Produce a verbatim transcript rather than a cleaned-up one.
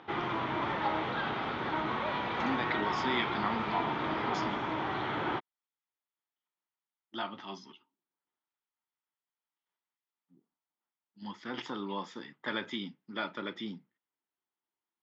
عندك الوصية كان عامل مع أكرم حسني. لا بتهزر. مسلسل الوصية تلاتين، لا تلاتين.